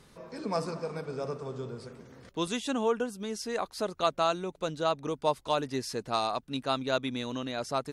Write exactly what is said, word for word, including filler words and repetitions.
इल्म हासिल करने पे ज्यादा तवज्जो दे सके। पोजीशन होल्डर्स में से अक्सर का ताल्लुक पंजाब ग्रुप ऑफ कॉलेजेस से था। अपनी कामयाबी में उन्होंने असातिज़ा